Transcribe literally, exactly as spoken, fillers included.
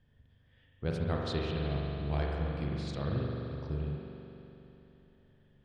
We had some conversation about why CoinGate was started, including